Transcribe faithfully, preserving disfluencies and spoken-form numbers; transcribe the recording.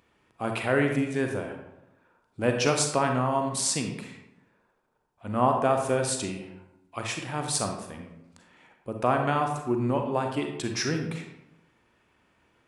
I carry thee thither, let just thine arm sink. And art thou thirsty, I should have something, but thy mouth would not like it to drink.